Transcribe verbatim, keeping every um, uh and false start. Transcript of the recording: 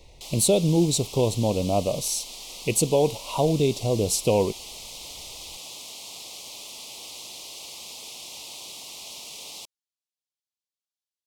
And certain movies, of course, more than others. It's about how they tell their story.